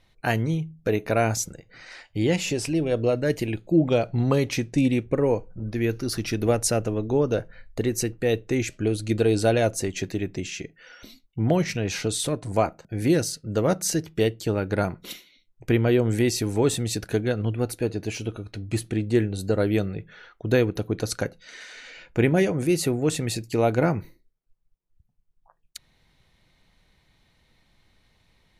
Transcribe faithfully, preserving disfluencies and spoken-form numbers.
Они прекрасны. Я счастливый обладатель Куга эм четыре про две тысячи двадцатого года, тридцать пять тысяч плюс гидроизоляция четыре тысячи. Мощность шестьсот ватт, вес двадцать пять килограмм. При моем весе восемьдесят килограмм, ну двадцать пять это что-то как-то беспредельно здоровенный. Куда его такой таскать? При моем весе восемьдесят килограмм